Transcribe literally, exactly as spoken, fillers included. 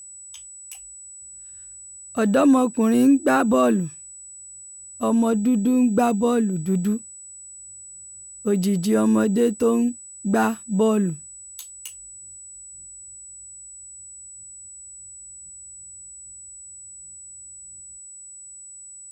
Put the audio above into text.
ọ̀dọ́mọkùnrin ń gbá bọ́ọ̀lù ọmọ dúdú ń gbá bọ́ọ̀lù dúdú òjijì ọmọdé tó ń gbá bọ́ọ̀lù